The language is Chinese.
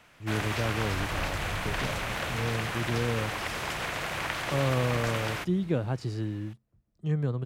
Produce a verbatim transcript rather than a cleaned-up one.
我觉得的架构我是想要对调的，因为我觉得，呃，第一个它其实因为没有那么